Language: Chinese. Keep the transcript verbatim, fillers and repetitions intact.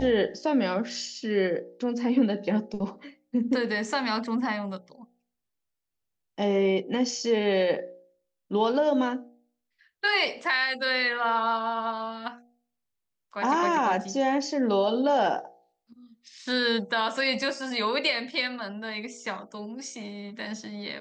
是蒜苗是中餐用的比较多。对对，蒜苗中餐用的多。哎，那是罗勒吗？对，猜对了，呱唧呱唧呱啊，居唧。然是罗勒。是的，所以就是有一点偏门的一个小东西，但是也